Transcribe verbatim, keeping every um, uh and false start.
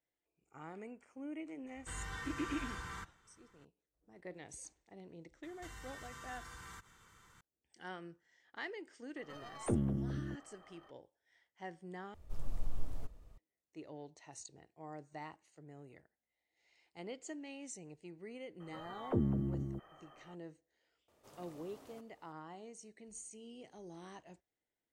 I'm included in this. Excuse me. My goodness. I didn't mean to clear my throat like that. Um, I'm included in this. Lots of people have not the Old Testament or are that familiar. And it's amazing. If you read it now with the kind of awakened eyes, you can see a lot of